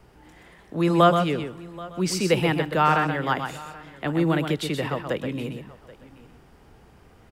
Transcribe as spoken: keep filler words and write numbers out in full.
We love you. We see the hand of God on your life, and we want to get you the help that you need.